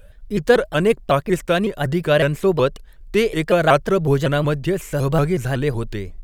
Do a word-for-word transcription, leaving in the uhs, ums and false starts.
इतर अनेक पाकिस्तानी अधिकाऱ्यांसोबत ते एका रात्रभोजनामध्ये सहभागी झाले होते.